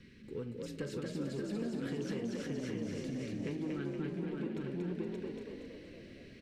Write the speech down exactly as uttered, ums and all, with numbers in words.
Und das, was man so präsent, präsent, wenn jemand manchmal